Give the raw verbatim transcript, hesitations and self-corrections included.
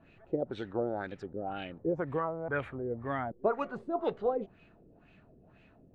Camp is a grind. It's a grind. It's a grind. Definitely a grind. But with the simple play,